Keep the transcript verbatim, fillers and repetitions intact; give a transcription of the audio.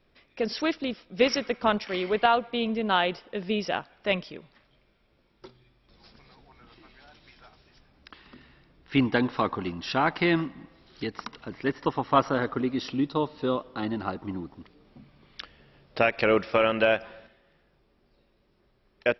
can swiftly visit the country without being denied a visa. Thank you. Vielen Dank, Frau Kollegin Schaake. Jetzt als letzter Verfasser Herr Kollege Schlüter für eineinhalb Minuten. Tack, herr ordförande. Jag